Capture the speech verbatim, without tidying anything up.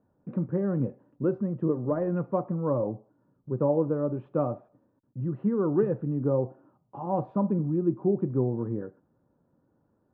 comparing it, listening to it right in a fucking row with all of their other stuff, you hear a riff and you go, oh, something really cool could go over here.